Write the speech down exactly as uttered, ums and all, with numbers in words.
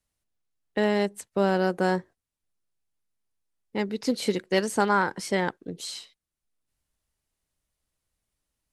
Evet bu arada. Ya bütün çürükleri sana şey yapmış.